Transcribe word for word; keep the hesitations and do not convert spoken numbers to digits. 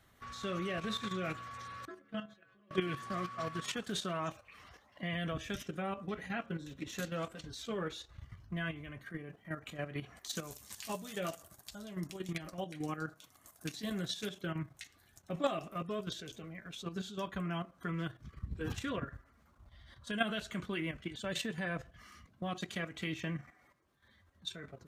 So yeah, this is a concept. What I'll do is I'll, I'll just shut this off, and I'll shut the valve. What happens is if you shut it off at the source, now you're going to create an air cavity. So I'll bleed out, I'm bleeding out all the water that's in the system above, above the system here. So this is all coming out from the, the chiller. So now that's completely empty. So I should have lots of cavitation. Sorry about the